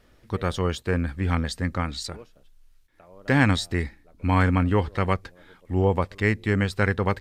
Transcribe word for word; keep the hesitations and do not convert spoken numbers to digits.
heikkotasoisten vihannesten kanssa. Tähän asti maailman johtavat luovat keittiömestarit ovat